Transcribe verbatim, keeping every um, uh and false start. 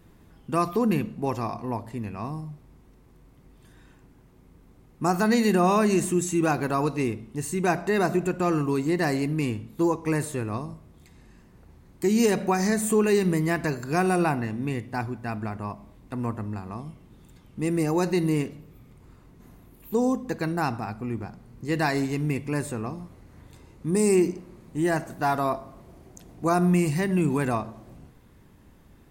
ดอตู้นี่บ่ทอหลอกขี้เนี่ยเนาะมาตอนนี้นี่ดอเยซูสีบากระดาวติเยซูบาเตบาตุตตอลุเยดายิมีตัวเคลสเหรอกะเยปวยเฮโซเลยเมญาตะกะละละเนี่ยเมตาหุตาบลาดอตำนอตำลาเหรอเมเมอวตินี่ตูตะกันนาบากลุบะเยดายิมีเคลสเหรอเมยาตาดอว่ามีเฮนุเวดอ